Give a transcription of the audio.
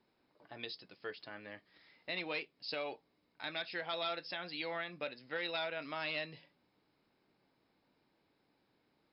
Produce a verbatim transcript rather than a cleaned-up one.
I missed it the first time there. Anyway, so I'm not sure how loud it sounds at your end, but it's very loud on my end.